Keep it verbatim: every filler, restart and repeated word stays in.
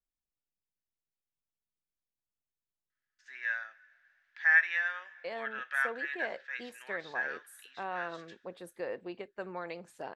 The, uh, patio or And the so we balcony, does it get face north, eastern south, lights, east, west? um, which is good. We get the morning sun.